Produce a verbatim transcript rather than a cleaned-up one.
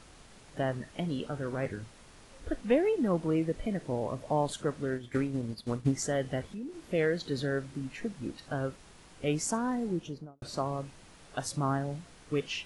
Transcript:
than any other writer, put very nobly the pinnacle of all Scribbler's dreams when he said that human affairs deserve the tribute of a sigh which is not a sob, a smile which